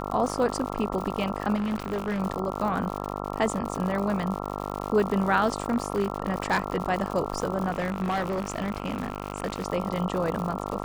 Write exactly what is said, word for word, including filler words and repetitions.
all sorts of people began coming into the room to look on, peasants and their women, who had been roused from sleep and attracted by the hopes of another marvelous entertainment, such as they had enjoyed a month before.